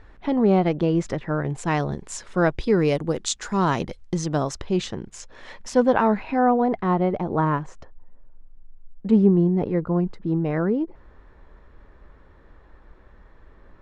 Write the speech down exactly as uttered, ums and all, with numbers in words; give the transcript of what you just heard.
Henrietta gazed at her in silence for a period which tried Isabel's patience, so that our heroine added at last, "Do you mean that you're going to be married?"